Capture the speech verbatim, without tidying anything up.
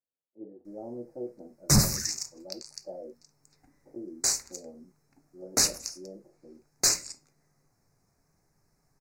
It is the only treatment available for late-stage ciliform rhodesiensis.